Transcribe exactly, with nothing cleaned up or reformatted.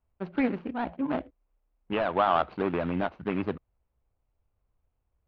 was previously writing with. Yeah, wow, absolutely. I mean, that's the thing. He said